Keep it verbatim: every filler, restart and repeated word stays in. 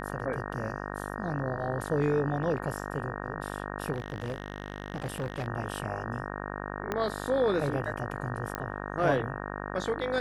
されてて、あの、そういうものを活かせてる仕事で、なんか証券会社にまあそうですね。入られたって感じですか。はい。まあ、証券会